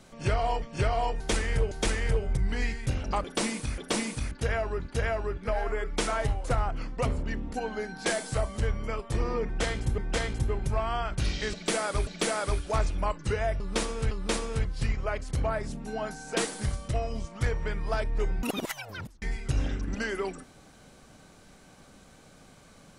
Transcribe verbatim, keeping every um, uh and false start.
Y'all, y'all feel, feel me. I'm deep, deep, paranoid, paranoid at nighttime. Brothers be pulling jacks, I'm in the hood, gangsta, gangsta rhyme. And gotta, gotta watch my back, hood, hood, G like Spice One. Sexy fools living like the little